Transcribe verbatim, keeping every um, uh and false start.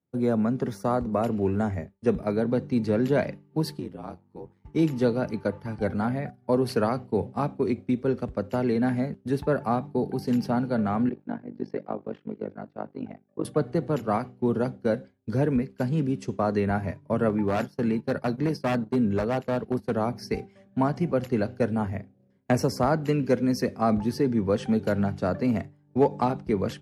गया मंत्र सात बार बोलना है। जब अगरबत्ती जल जाए उसकी राख को एक जगह इकट्ठा करना है और उस राख को आपको एक पीपल का पत्ता लेना है जिस पर आपको उस इंसान का नाम लिखना है जिसे आप वश में करना चाहती हैं। उस पत्ते पर राख को रखकर घर में कहीं भी छुपा देना है और रविवार से लेकर अगले सात दिन लगातार उस राख से माथे पर तिलक करना है। ऐसा सात दिन करने से आप जिसे भी वश में करना चाहते हैं वो आपके वश